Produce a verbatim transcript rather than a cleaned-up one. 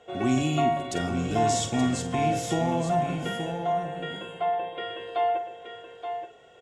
We've done this once before.